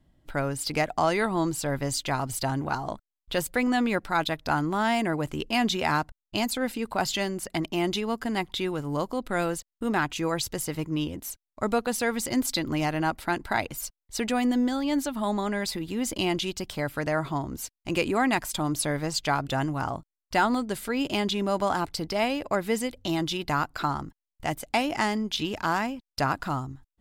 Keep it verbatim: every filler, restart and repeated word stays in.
Pros to get all your home service jobs done well. Just bring them your project online or with the Angie app, answer a few questions, and Angie will connect you with local pros who match your specific needs. Or book a service instantly at an upfront price. So join the millions of homeowners who use Angie to care for their homes and get your next home service job done well. Download the free Angie mobile app today or visit Angie dot com. That's A N G I dot com.